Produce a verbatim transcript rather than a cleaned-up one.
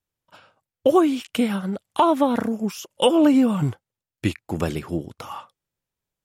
Oikean avaruusolion, pikkuveli huutaa.